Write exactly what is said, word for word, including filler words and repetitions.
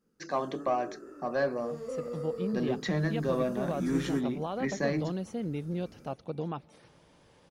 Counterparts, however, the lieutenant governor usually presides.